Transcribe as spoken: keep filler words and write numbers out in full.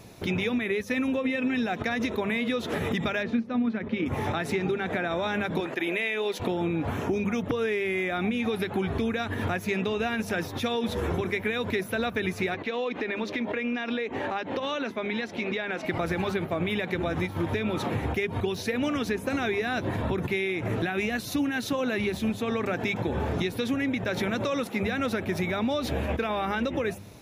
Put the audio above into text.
Quindío merecen un gobierno en la calle con ellos y para eso estamos aquí, haciendo una caravana con trineos, con un grupo de amigos de cultura, haciendo danzas, shows, porque creo que esta es la felicidad que hoy tenemos que impregnarle a todas las familias quindianas, que pasemos en familia, que disfrutemos, que gocémonos esta Navidad, porque la vida es una sola y es un solo ratico. Y esto es una invitación a todos los quindianos a que sigamos trabajando por esto.